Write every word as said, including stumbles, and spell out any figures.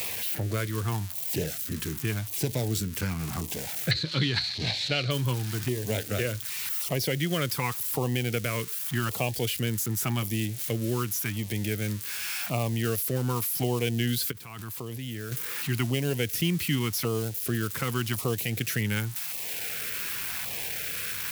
I'm glad you were home. Yeah, me too. Yeah. Except I was in town in a hotel. Oh, yeah. yeah. Not home, home, but here. Right, right. Yeah. All right, so I do want to talk for a minute about your accomplishments and some of the awards that you've been given. Um, you're a former Florida News Photographer of the Year. You're the winner of a Team Pulitzer for your coverage of Hurricane Katrina.